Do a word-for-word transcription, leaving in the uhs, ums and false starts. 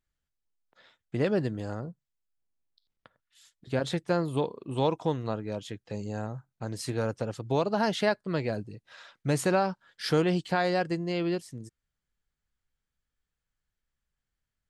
Bilemedim ya. Gerçekten zor, zor konular gerçekten ya. Hani sigara tarafı. Bu arada her şey aklıma geldi. Mesela şöyle hikayeler dinleyebilirsiniz.